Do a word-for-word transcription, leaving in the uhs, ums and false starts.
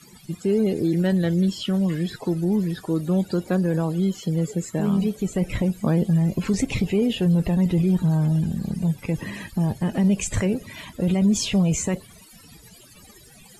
et ils mènent la mission jusqu'au bout, jusqu'au don total de leur vie si nécessaire. Une vie qui est sacrée. Oui. Vous écrivez, je me permets de lire un, donc, un, un extrait, « La mission est sacrée.